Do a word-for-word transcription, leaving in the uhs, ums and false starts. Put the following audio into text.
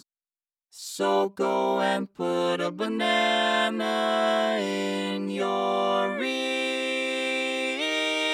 So go and put a banana in your ear.